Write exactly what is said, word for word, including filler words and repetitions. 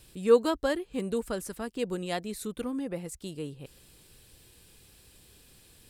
یوگا پر ہندو فلسفہ کے بنیادی ستروں میں بحث کی گئی ہے۔